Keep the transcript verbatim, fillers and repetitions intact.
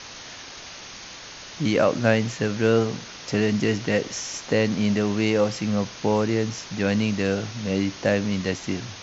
He outlined several challenges that stand in the way of Singaporeans joining the maritime industry